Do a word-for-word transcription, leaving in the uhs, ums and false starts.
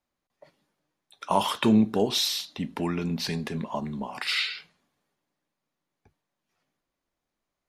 Achtung Boss, die Bullen sind im Anmarsch.